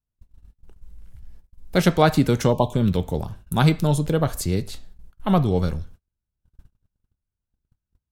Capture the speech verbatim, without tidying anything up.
Takže platí to, čo opakujem dokola. Na hypnózu treba chcieť a mať dôveru.